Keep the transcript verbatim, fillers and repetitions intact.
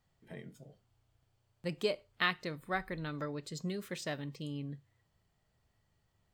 painful. The Git active record number, which is new for seventeen,